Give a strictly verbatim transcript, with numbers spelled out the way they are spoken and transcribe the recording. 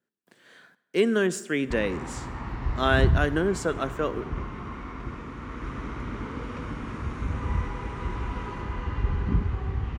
In those three days, I, I noticed that I felt...